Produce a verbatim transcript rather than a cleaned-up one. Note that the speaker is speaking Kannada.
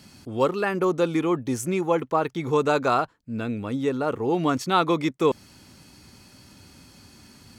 ಒರ್ಲ್ಯಾಂಡೊದಲ್ಲಿರೋ ಡಿಸ್ನಿವರ್ಲ್ಡ್ ಪಾರ್ಕಿಗ್ ಹೋದಾಗ ನಂಗ್ ಮೈಯೆಲ್ಲ ರೋಮಾಂಚ್ನ ಆಗೋಗಿತ್ತು.